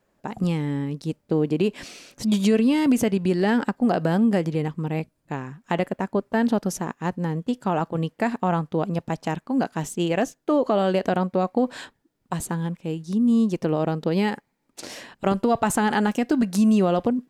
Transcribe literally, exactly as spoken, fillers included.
bapaknya gitu. Jadi sejujurnya bisa dibilang aku nggak bangga jadi anak mereka. Ada ketakutan suatu saat nanti kalau aku nikah orang tuanya pacarku nggak kasih restu kalau lihat orang tuaku pasangan kayak gini gitu loh. Orang tuanya orang tua pasangan anaknya tuh begini walaupun